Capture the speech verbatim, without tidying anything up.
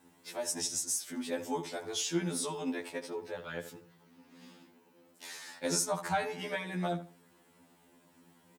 Ich weiß nicht, das ist für mich ein Wohlklang, das schöne Surren der Kette und der Reifen. Es ist noch keine E-Mail in meinem...